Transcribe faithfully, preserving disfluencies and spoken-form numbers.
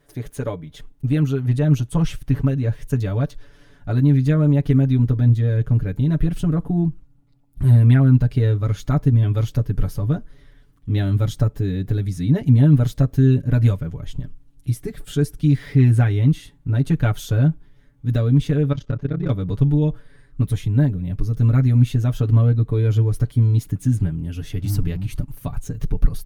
chce robić. Wiem, że wiedziałem, że coś w tych mediach chce działać, ale nie wiedziałem, jakie medium to będzie konkretnie. I na pierwszym roku miałem takie warsztaty, miałem warsztaty prasowe, miałem warsztaty telewizyjne i miałem warsztaty radiowe właśnie. I z tych wszystkich zajęć najciekawsze wydały mi się warsztaty radiowe, bo to było no coś innego, nie? Poza tym radio mi się zawsze od małego kojarzyło z takim mistycyzmem, nie? Że siedzi sobie jakiś tam facet po prostu